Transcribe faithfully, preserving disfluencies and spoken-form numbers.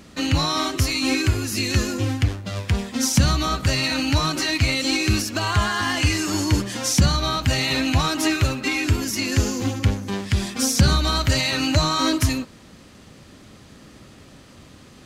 Want to use you. Some of them want to get used by you. Some of them want to abuse you. Some of them want to